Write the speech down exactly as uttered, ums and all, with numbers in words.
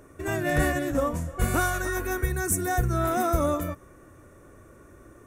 Ahora ya caminas lerdo.